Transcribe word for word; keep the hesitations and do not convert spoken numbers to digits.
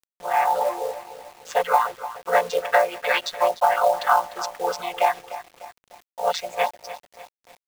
Well, said Ron, blending very big to make my old aunt was pausing again. What is it?